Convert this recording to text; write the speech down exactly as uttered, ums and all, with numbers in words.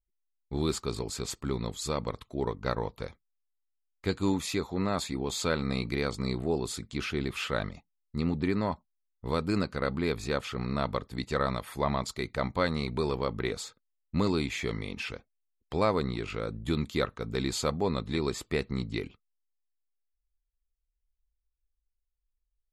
— высказался, сплюнув за борт, Куро Гароте. Как и у всех у нас, его сальные грязные волосы кишели вшами. Не мудрено. Воды на корабле, взявшем на борт ветеранов фламандской компании, было в обрез. Мыло еще меньше. Плаванье же от Дюнкерка до Лиссабона длилось пять недель.